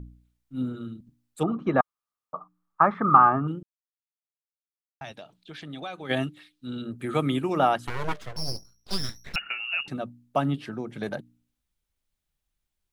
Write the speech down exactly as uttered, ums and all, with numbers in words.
嗯，总体来还是蛮爱的，就是你外国人，嗯，比如说迷路了，想让他指路，或者真的帮你指路之类的。